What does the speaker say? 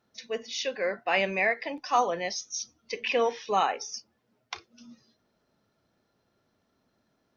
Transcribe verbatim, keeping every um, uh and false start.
with sugar by American colonists to kill flies.